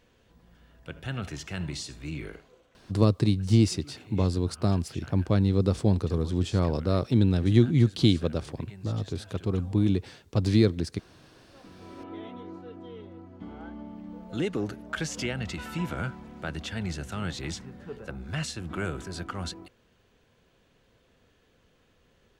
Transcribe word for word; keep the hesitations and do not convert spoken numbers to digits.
два, три, десять базовых станций компании Vodafone, которая звучала, да, именно ю кей Vodafone, да, то есть которые были, подверглись. Labeled Christianity fever by the Chinese authorities, the massive growth is across